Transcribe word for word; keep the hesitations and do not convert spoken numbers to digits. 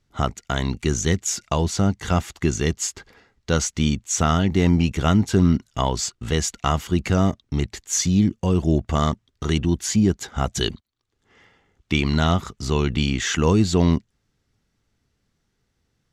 hat ein Gesetz außer Kraft gesetzt, das die Zahl der Migranten aus Westafrika mit Ziel Europa reduziert hatte. Demnach soll die Schleusung